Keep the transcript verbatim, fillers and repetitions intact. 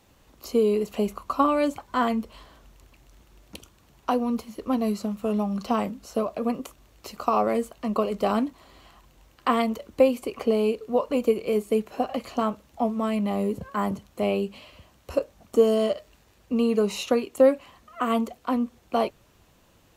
to this place called Cara's, and I wanted my nose done for a long time, so I went to Cara's and got it done. And basically what they did is they put a clamp on my nose and they put the needle straight through, and I'm like